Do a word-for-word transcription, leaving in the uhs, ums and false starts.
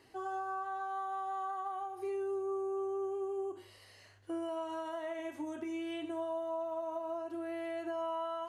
Love you. Life would be naught without